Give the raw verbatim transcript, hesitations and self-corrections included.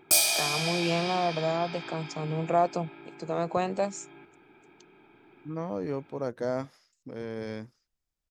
Estaba muy bien, la verdad, descansando un rato. ¿Y tú qué me cuentas? No, yo por acá.